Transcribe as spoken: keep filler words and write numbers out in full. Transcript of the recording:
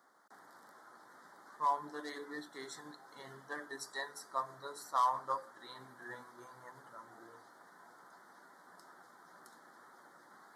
From the railway station in the distance comes the sound of trains ringing and rumbling.